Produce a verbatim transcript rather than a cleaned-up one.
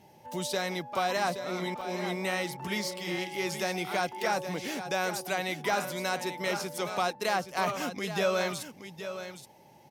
Пусть они парят, у, ми- у меня есть близкие, есть для них откат. Мы даем стране газ двенадцать месяцев подряд. Ай, мы делаем, мы делаем